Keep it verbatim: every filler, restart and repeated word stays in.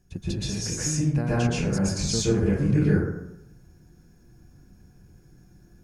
to, to, to succeed Thatcher as conservative leader.